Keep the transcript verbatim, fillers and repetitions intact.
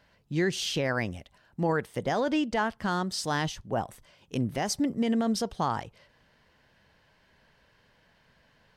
You're sharing it. More at fidelity.com slash wealth. Investment minimums apply.